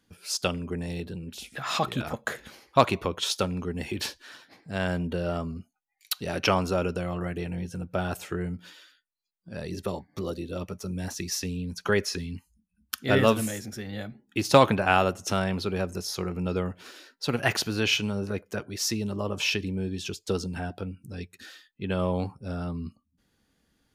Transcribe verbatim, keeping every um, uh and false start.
stun grenade and hockey yeah, puck, hockey puck, stun grenade, and um, yeah, John's out of there already, and he's in a bathroom. Uh, he's all bloodied up. It's a messy scene. It's a great scene. Yeah, it's an amazing scene. Yeah, he's talking to Al at the time, so they have this sort of another sort of exposition of like that we see in a lot of shitty movies. Just doesn't happen. Like, you know, um,